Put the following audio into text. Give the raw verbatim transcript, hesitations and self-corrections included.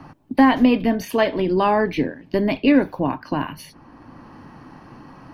That made them slightly larger than the Iroquois class.